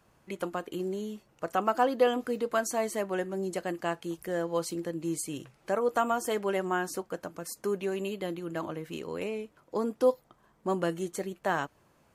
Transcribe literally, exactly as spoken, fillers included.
di tempat ini. Pertama kali dalam kehidupan saya, saya boleh menginjakkan kaki ke Washington D C. Terutama saya boleh masuk ke tempat studio ini dan diundang oleh V O A untuk membagi cerita.